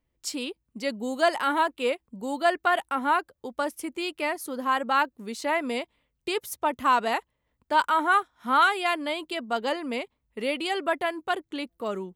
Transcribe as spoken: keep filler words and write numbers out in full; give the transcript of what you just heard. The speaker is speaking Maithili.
छी जे गूगल अहाँकेँ गूगल पर अहाँक उपस्थितिकेँ सुधारबाक विषयमे टिप्स पठाबय तँ अहाँ हाँ या नहि के बगलमे रेडियल बटन पर क्लिक करू।